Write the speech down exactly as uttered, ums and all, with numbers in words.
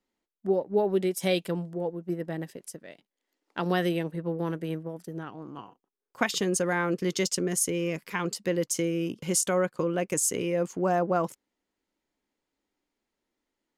what what would it take and what would be the benefits of it, and whether young people want to be involved in that or not. Questions around legitimacy, accountability, historical legacy of where wealth